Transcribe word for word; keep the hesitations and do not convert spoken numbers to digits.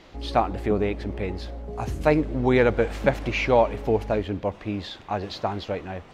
starting to feel the aches and pains. I think we're about fifty short of four thousand burpees as it stands right now.